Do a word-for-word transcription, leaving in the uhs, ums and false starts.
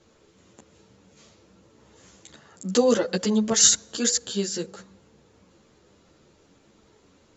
дура это не башкирский язык